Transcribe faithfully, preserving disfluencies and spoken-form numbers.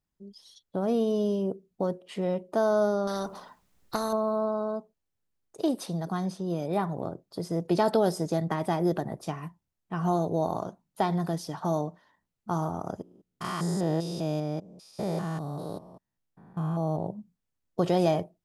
所以我觉得，呃，疫情的关系也让我就是比较多的时间待在日本的家，然后我在那个时候，呃，是然后我觉得也